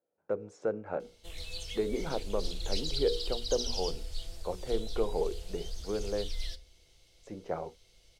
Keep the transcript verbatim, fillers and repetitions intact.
tâm sân hận, để những hạt mầm thánh thiện trong tâm hồn có thêm cơ hội để vươn lên. Xin chào